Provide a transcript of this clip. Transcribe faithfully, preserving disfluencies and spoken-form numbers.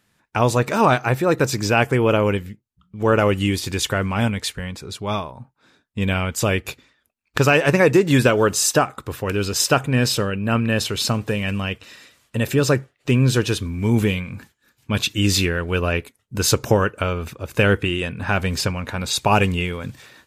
I was like, oh, I, I feel like that's exactly what I would have, word I would use to describe my own experience as well. You know, it's like, cause I, I think I did use that word stuck before. There's a stuckness or a numbness or something. And like, and it feels like things are just moving much easier with like the support of, of therapy and having someone kind of spotting you and